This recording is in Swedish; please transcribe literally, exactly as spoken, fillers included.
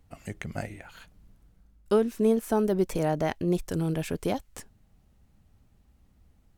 mycket mer. Ulf Nilsson debuterade nittonhundrasjuttioett.